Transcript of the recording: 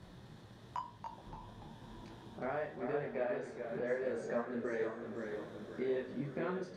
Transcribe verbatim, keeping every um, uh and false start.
Alright, we did it, guys. There it is, Scalping the Brave. If you found this